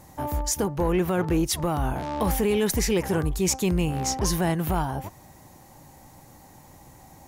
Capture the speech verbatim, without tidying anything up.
στο Bolivar Beach Bar, ο θρύλος της ηλεκτρονικής σκηνής, Sven Väth.